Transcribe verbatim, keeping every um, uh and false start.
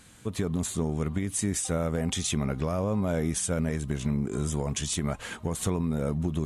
odnosno u vrbici sa venčićima na glavama i sa neizbježnim zvončićima. U ostalom budu